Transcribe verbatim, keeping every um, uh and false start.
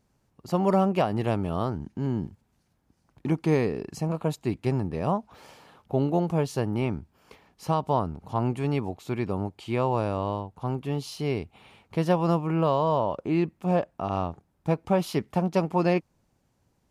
선물을 한 게 아니라면 음 이렇게 생각할 수도 있겠는데요. 공공팔사 님 사 번 광준이 목소리 너무 귀여워요. 광준씨 계좌번호 불러. 일팔 아 백팔십 탕장 보낼